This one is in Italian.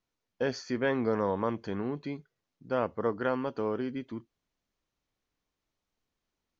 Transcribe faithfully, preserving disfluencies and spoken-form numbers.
Essi vengono mantenuti da programmatori di tutti